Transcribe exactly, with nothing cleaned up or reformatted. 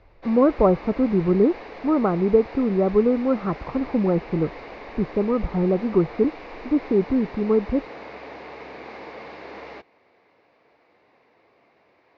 মই পইচাটো দিবলৈ মোৰ মানিবেগটো উলিয়াবলৈ মোৰ হাতখন সুমুৱাইছিলোঁ। পিছে মোৰ ভয় লাগি গৈছিল যে সেইটো ইতিমধ্যে